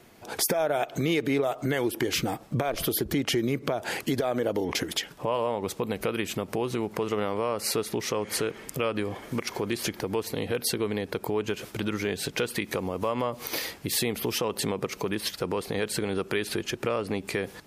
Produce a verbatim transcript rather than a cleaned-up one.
Stara nije bila neuspješna, bar što se tiče Nipa i Damira Bulčevića. Hvala vama, gospodine Kadrić, na pozivu. Pozdravljam vas, sve slušalce Radio Brčko distrikta Bosne i Hercegovine. Također pridružujem se čestitkama vama i svim slušalcima Brčko distrikta Bosne i Hercegovine za predstojeće praznike.